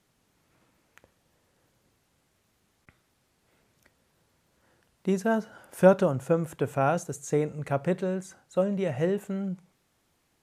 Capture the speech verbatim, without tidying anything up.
Dieser vierte und fünfte Vers des zehnten Kapitels sollen dir helfen,